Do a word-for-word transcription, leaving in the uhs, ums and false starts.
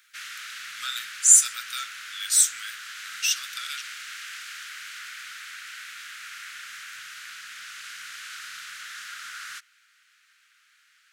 Malin, Sabata les soumet à un chantage.